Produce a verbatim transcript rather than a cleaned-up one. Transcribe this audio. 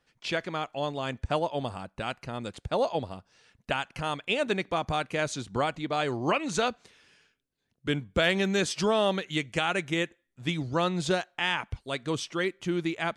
Check them out online, Pella Omaha dot com. That's Pella Omaha dot com. And the Nick Bahe Podcast is brought to you by Runza. Been banging this drum. You got to get the Runza app. Like, go straight to the App